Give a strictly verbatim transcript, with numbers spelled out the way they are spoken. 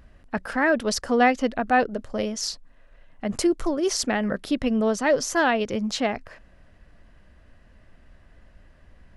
A crowd was collected about the place, and two policemen were keeping those outside in check.